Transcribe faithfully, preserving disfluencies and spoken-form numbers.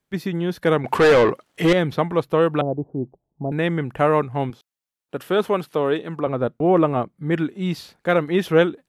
B C News karam Creole, A M sample story blanga this week. My name is Tyrone Holmes. That first one story in blanga that war langa Middle East, karam Israel,